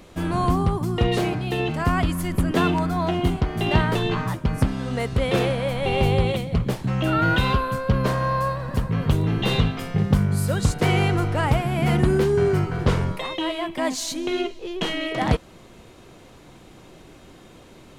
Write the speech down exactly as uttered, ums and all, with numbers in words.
しい未来